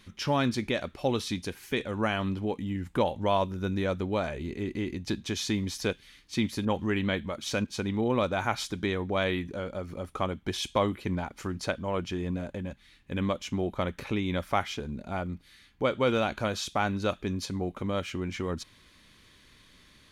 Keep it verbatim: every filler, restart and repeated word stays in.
trying to get a policy to fit around what you've got rather than the other way, it, it, it just seems to seems to not really make much sense anymore. Like there has to be a way of, of kind of bespoking that through technology in a in a in a much more kind of cleaner fashion. Um, whether that kind of spans up into more commercial insurance.